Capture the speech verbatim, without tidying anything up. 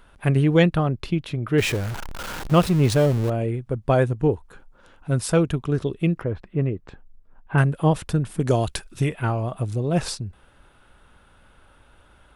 And he went on teaching Grisha, not in his own way, but by the book, and so took little interest in it, and often forgot the hour of the lesson.